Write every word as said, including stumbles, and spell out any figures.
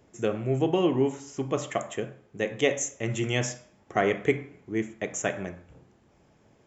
the movable roof superstructure that gets engineers priapic with excitement.